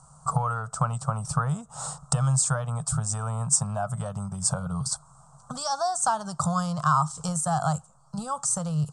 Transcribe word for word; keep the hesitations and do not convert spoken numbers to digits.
quarter of twenty twenty-three, demonstrating its resilience in navigating these hurdles. The other side of the coin, Alf, is that like New York City